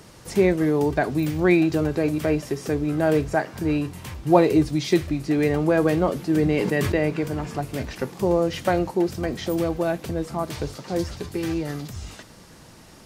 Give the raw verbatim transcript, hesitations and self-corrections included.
Material that we read on a daily basis, so we know exactly what it is we should be doing, and where we're not doing it, they're there giving us like an extra push, phone calls to make sure we're working as hard as we're supposed to be. And